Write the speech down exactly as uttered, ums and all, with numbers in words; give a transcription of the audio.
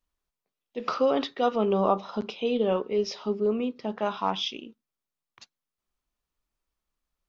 The current governor of Hokkaido is Harumi Takahashi.